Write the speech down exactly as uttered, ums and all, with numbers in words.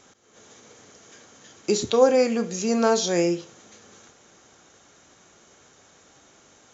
история любви ножей